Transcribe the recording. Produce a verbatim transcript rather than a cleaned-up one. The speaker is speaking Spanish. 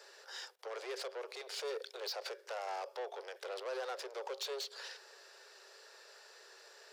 por diez o por quince les afecta poco. Mientras vayan haciendo coches,